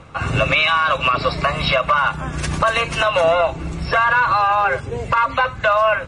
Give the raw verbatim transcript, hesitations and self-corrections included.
Lamian ug masustansya ba? Palit na mo. Zara all, Pop-Up doll,